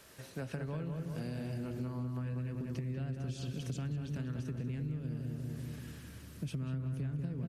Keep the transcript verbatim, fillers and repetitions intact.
de hacer gol, eh, no, no había tenido continuidad estos, estos años, este año la estoy teniendo, eh, eso me da confianza y bueno.